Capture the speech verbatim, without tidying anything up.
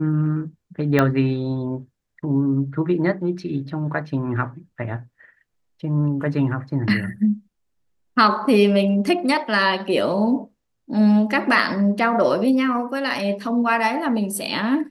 Ừm, cái điều gì thú, thú vị nhất với chị trong quá trình học phải ạ? Trên quá trình học trên giảng đường. Học thì mình thích nhất là kiểu ừm, các bạn trao đổi với nhau, với lại thông qua đấy là mình sẽ